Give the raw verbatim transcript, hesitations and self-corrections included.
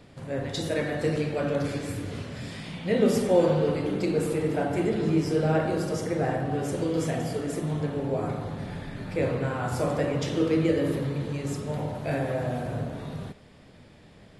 necessariamente il linguaggio artistico. Nello sfondo di tutti questi ritratti dell'isola io sto scrivendo Il secondo sesso di Simone de Beauvoir, che è una sorta di enciclopedia del femminismo eh,